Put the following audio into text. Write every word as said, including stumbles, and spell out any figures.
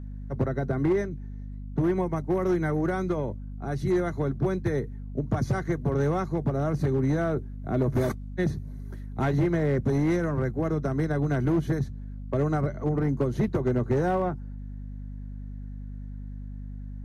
por acá también. Estuvimos, me acuerdo, inaugurando allí debajo del puente un pasaje por debajo para dar seguridad a los peatones. Allí me pidieron, recuerdo también, algunas luces para una, un rinconcito que nos quedaba.